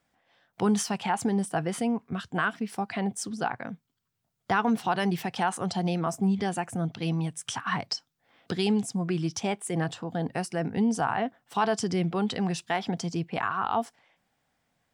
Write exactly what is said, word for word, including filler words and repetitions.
Bundesverkehrsminister Wissing macht nach wie vor keine Zusage. Darum fordern die Verkehrsunternehmen aus Niedersachsen und Bremen jetzt Klarheit. Bremens Mobilitätssenatorin Özlem Ünsal forderte den Bund im Gespräch mit der D P A auf,